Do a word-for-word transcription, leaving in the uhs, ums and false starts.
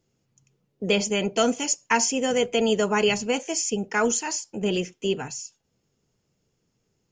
Desde entonces ha sido detenido varias veces sin causas delictivas.